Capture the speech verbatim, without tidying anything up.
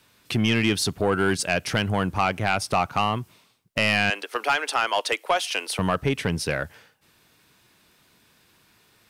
community of supporters at trent horn podcast dot com. And from time to time, I'll take questions from our patrons there.